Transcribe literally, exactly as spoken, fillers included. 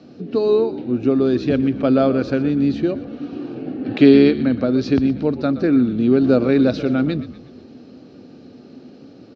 Todo, yo lo decía en mis palabras al inicio, que me parece importante el nivel de relacionamiento.